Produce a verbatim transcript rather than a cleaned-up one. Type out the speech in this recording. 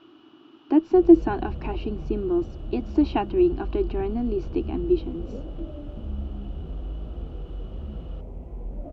That's not the sound of crashing cymbals, it's the shattering of the journalistic ambitions.